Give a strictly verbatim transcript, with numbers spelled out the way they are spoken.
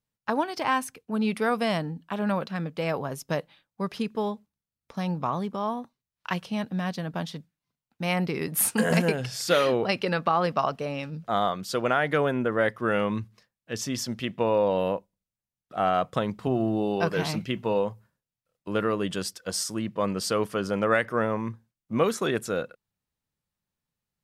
I wanted to ask, when you drove in, I don't know what time of day it was, but were people playing volleyball? I can't imagine a bunch of man dudes like, so, like in a volleyball game. Um, so when I go in the rec room, I see some people uh, playing pool. Okay. There's some people literally just asleep on the sofas in the rec room. Mostly it's a